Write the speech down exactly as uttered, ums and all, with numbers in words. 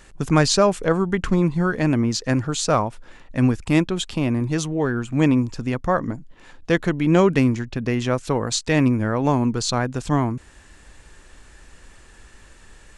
With myself ever between her enemies and herself, and with Kantos Kan and his warriors winning to the apartment, there could be no danger to Dejah Thoris standing there alone beside the throne.